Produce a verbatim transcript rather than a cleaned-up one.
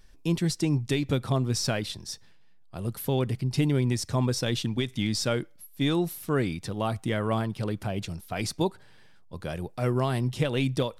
interesting, deeper conversations. I look forward to continuing this conversation with you, so feel free to like the Orion Kelly page on Facebook or go to orion kelly dot